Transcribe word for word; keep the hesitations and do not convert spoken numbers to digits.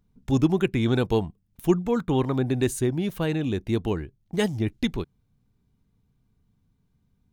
പുതുമുഖ ടീമിനൊപ്പം football ടൂർണമെന്റിന്റെ semi ഫൈനലിൽ എത്തിയപ്പോൾ ഞാൻ ഞെട്ടിപ്പോയി.